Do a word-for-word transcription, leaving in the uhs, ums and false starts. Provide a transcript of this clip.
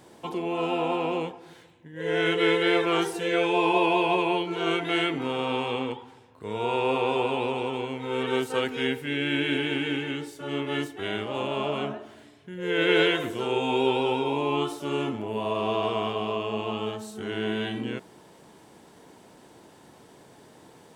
et l'élévation de mes mains, comme le sacrifice vespéral, exauce-moi, Seigneur.